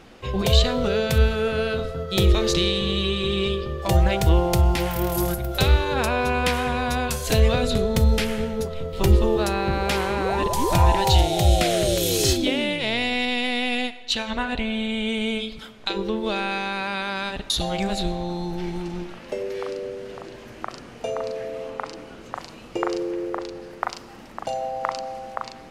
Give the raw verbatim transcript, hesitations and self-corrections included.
We shall love if I stay all night long. Ah, céu azul, vou voar para ti. Yeah, chamarei ao luar, sonho azul.